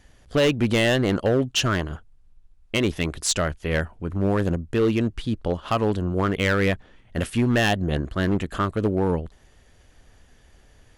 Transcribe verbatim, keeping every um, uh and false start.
Plague began in old China. Anything could start there, with more than a billion people huddled in one area and a few madmen planning to conquer the world.